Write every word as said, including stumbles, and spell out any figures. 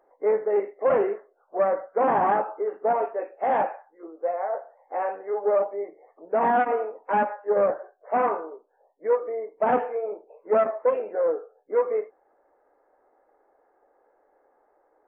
is a place where God is going to cast you there, and you will be gnawing at your tongue. You'll be biting your fingers. You'll be